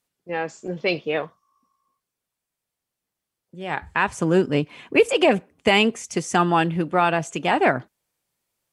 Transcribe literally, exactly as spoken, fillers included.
Yes, no, thank you. Yeah, absolutely. We have to give thanks to someone who brought us together.